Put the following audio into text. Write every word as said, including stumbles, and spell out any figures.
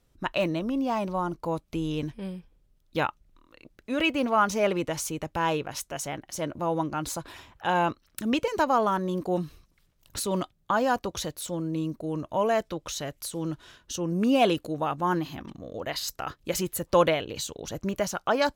Mä ennemmin jäin vaan kotiin mm. ja yritin vaan selvitä siitä päivästä sen, sen vauvan kanssa. Ää, miten tavallaan niin kuin sun ajatukset, sun niin kuin oletukset, sun, sun mielikuva vanhemmuudesta ja sitten se todellisuus, että mitä sä ajat,